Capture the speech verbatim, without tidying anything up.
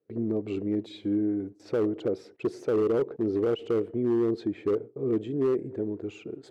powinno brzmieć cały czas, przez cały rok, zwłaszcza w miłującej się rodzinie i temu też